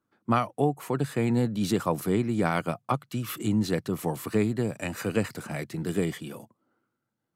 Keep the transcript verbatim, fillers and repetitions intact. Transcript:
maar ook voor degenen die zich al vele jaren actief inzetten voor vrede en gerechtigheid in de regio.